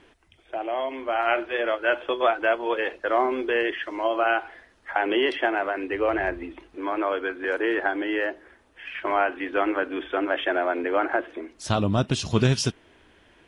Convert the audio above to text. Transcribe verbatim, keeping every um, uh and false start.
سلام و عرض ارادت و ادب و احترام به شما و همه شنوندگان عزیز. ما نایب زیاره همه شما عزیزان و دوستان و شنوندگان هستیم. سلامت بشه، خدا حفظت.